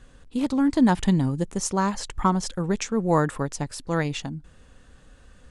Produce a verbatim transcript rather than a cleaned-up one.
He had learnt enough to know that this last promised a rich reward for its exploration.